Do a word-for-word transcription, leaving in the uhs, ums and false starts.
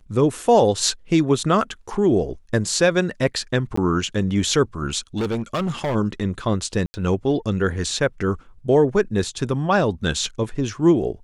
Though false, he was not cruel, and seven ex-emperors and usurpers, living unharmed in Constantinople under his scepter, bore witness to the mildness of his rule.